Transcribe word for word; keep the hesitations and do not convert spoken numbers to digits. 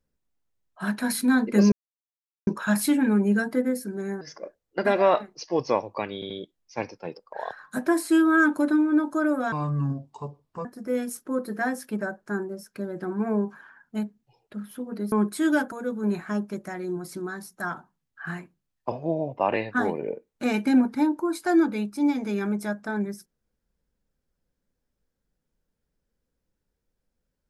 私なんて結構そ走るの苦手ですね。うですか。なかなかスポーツは他にされてたりとかは。私は子供の頃は、あの、活発でスポーツ大好きだったんですけれども、えっと、そうです。中学ゴルフに入ってたりもしました。はい。おー、バレーはい。ボール。えーでも転校したのでいちねんで辞めちゃったんです